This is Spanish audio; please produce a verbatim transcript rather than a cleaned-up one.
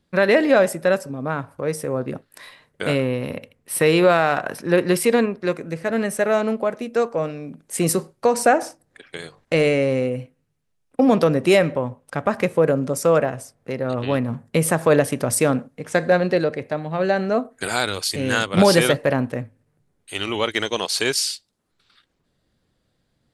En realidad le iba a visitar a su mamá, fue y se volvió. Claro. Eh, se iba, lo, lo hicieron, lo que- dejaron encerrado en un cuartito con, sin sus cosas, Qué feo. eh, un montón de tiempo. Capaz que fueron dos horas, pero Ujú. bueno, esa fue la situación. Exactamente lo que estamos hablando, Claro, sin nada eh, para muy hacer, desesperante. en un lugar que no conoces.